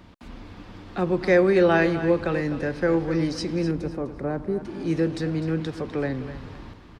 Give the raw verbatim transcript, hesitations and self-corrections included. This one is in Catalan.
Aboqueu-hi l'aigua calenta, feu-ho bullir cinc minuts a foc ràpid i dotze minuts a foc lent.